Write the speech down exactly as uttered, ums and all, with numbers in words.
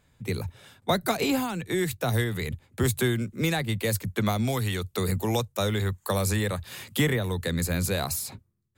Vaikka ihan yhtä hyvin pystyin minäkin keskittymään muihin juttuihin kuin Lotta Yli-Hykkalan Siira kirjan lukemisen seassa.